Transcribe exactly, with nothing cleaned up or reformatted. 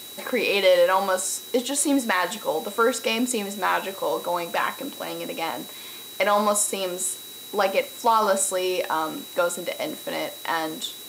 created, it almost, it just seems magical. The first game seems magical, going back and playing it again. It almost seems like it flawlessly um, goes into infinite, and